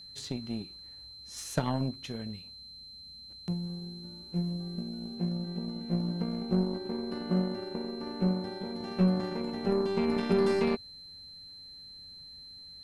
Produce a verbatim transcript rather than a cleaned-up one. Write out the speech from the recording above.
C D, Sound Journey.